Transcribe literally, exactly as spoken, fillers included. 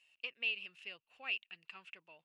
It made him feel quite uncomfortable.